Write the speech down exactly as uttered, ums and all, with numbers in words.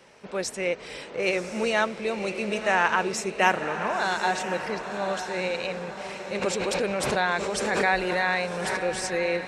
Pues eh, eh, muy amplio, muy que invita a visitarlo, ¿no? a, a sumergirnos eh, en, en, por supuesto, en nuestra costa cálida, en nuestros eh,